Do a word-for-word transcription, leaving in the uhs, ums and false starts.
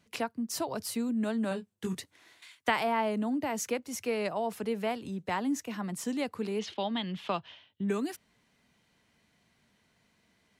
klokken toogtyve nul nul dut. Der er nogen, der er skeptiske over for det valg. I Berlingske har man tidligere kunne læse formanden for lunge